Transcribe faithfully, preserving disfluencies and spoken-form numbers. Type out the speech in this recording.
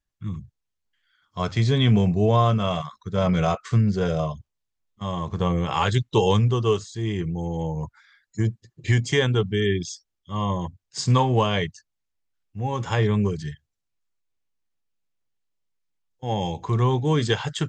음. 아, 디즈니 뭐 모아나, 그다음에 라푼젤, 어, 그다음에 아직도 언더 더 씨, 뭐 뷰, 뷰티 앤 더 비스트, 어, 스노우 화이트, 뭐 다 이런 거지. 어, 그러고 이제 하츄